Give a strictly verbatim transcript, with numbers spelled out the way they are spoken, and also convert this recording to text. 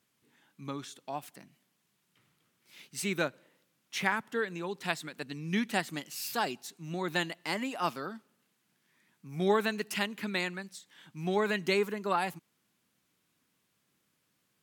most often. You see, the chapter in the Old Testament that the New Testament cites more than any other, more than the Ten Commandments, more than David and Goliath,